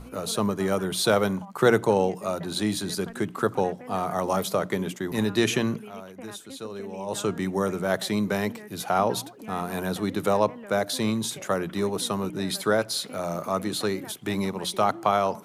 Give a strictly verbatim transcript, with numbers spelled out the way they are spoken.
uh, some of the other seven critical uh, diseases that could cripple uh, our livestock industry. In addition, uh, this facility will also be where the vaccine bank is housed. Uh, and as we develop vaccines to try to deal with some of these threats, uh, obviously being able to stockpile